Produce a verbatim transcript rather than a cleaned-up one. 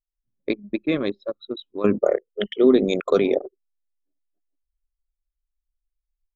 It became a success worldwide, including in Korea.